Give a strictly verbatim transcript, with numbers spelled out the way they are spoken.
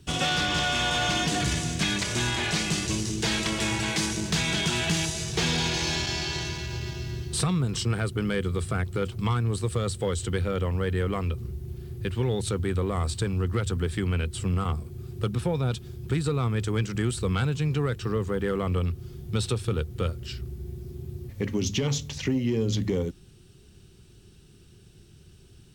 Some mention has been made of the fact that mine was the first voice to be heard on Radio London. It will also be the last in regrettably few minutes from now. But before that, please allow me to introduce the Managing Director of Radio London, Mister Philip Birch. It was just three years ago